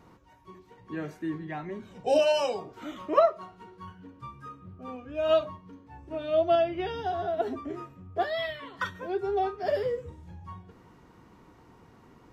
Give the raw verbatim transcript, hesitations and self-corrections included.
Yo, Steve, you got me? Oh! Oh, yo! Oh my god! Ah! What's in my face?